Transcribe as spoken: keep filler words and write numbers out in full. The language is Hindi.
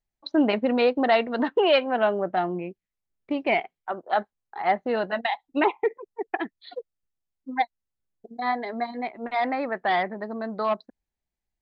ऑप्शन दे, फिर मैं एक में राइट बताऊंगी, एक में रॉन्ग बताऊंगी। ठीक है। अब अब ऐसे ही होता है। मैं मैं मैं मैंने मैंने मैंने ही बताया था, देखो मैंने दो ऑप्शन